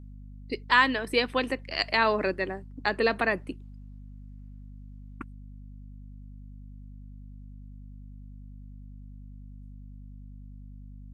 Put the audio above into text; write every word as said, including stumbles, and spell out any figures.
Sí. Ah, no, si es fuerte, eh, ahórratela. Hátela para ti.